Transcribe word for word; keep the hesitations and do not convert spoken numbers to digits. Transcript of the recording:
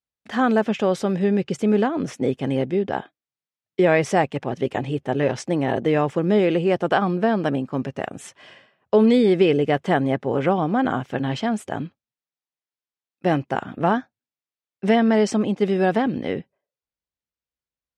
Det handlar förstås om hur mycket stimulans ni kan erbjuda. Jag är säker på att vi kan hitta lösningar där jag får möjlighet att använda min kompetens. Om ni är villiga att tänja på ramarna för den här tjänsten. Vänta, va? Vem är det som intervjuar vem nu?